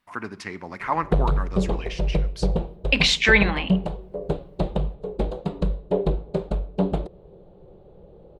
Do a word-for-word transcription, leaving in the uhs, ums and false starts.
to the table? Like, how important are those relationships? Extremely.